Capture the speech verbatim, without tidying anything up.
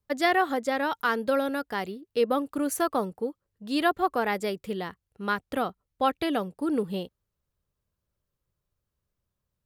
ହଜାର ହଜାର ଆନ୍ଦୋଳନକାରୀ ଏବଂ କୃଷକଙ୍କୁ ଗିରଫ କରାଯାଇଥିଲା, ମାତ୍ର ପଟେଲଙ୍କୁ ନୁହେଁ ।